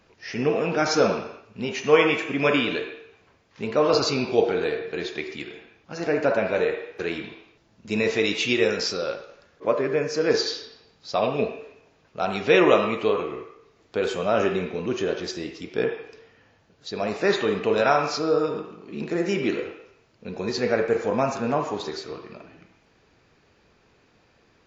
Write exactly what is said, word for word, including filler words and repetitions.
și nu încasăm nici noi, nici primăriile, din cauza să sincopele respective. Asta e realitatea în care trăim. Din nefericire însă, poate e de înțeles sau nu, la nivelul anumitor personaje din conducerea acestei echipe, se manifestă o intoleranță incredibilă, în condițiile în care performanțele n-au fost extraordinare.